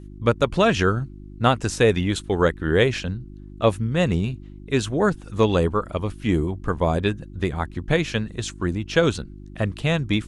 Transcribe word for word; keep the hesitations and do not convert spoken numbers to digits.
But the pleasure, not to say the useful recreation, of many is worth the labor of a few, provided the occupation is freely chosen and can be